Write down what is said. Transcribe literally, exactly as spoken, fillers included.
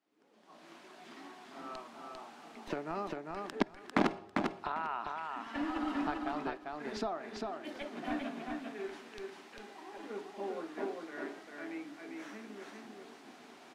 Turn on. Turn on. Ah. Ah. I found it. Found it. Sorry. Sorry.